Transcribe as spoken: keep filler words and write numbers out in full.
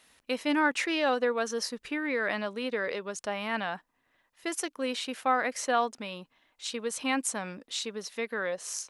If in our trio there was a superior and a leader, it was Diana. Physically, she far excelled me. She was handsome, she was vigorous.